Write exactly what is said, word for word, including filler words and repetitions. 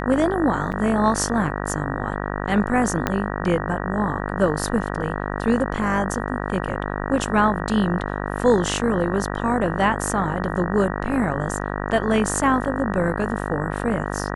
Within a while they all slacked somewhat, and presently did but walk, though swiftly, through the paths of the thicket, which Ralph deemed full surely was part of that side of the Wood Perilous that lay south of the Burg of the Four Friths.